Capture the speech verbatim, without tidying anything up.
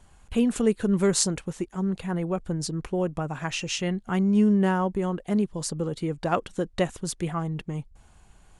Painfully conversant with the uncanny weapons employed by the Hashashin, I knew now beyond any possibility of doubt that death was behind me.